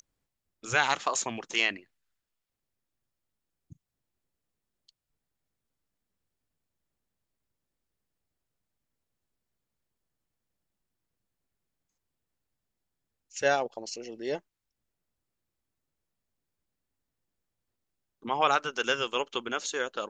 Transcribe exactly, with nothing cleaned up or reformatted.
ازاي عارفه اصلا مورتياني؟ ساعة و15 دقيقة. ما هو العدد الذي ضربته بنفسه يعطي